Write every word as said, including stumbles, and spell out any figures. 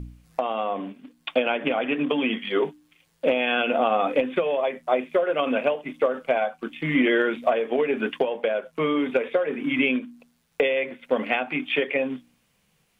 um, and I, you know, I didn't believe you. And uh, and so I, I started on the Healthy Start Pack for two years. I avoided the twelve bad foods. I started eating eggs from Happy Chickens.